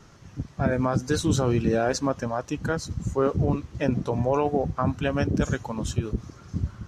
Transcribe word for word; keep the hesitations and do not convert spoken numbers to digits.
Además de sus habilidades matemáticas, fue un entomólogo ampliamente reconocido.